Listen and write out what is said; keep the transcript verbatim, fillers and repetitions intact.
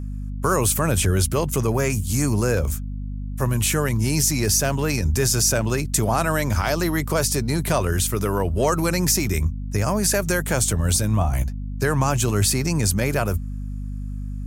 Burrow's furniture is built for the way you live. From ensuring easy assembly and disassembly to honoring highly requested new colors for their award-winning seating, they always have their customers in mind. Their modular seating is made out of